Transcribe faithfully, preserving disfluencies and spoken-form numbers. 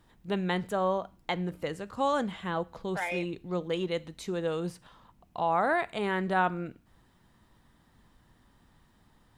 the mental and the physical and how closely right. related the two of those are. And um